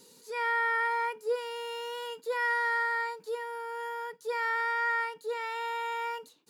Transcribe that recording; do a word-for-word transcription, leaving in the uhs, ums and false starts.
Jackie, Jackie, Jackie.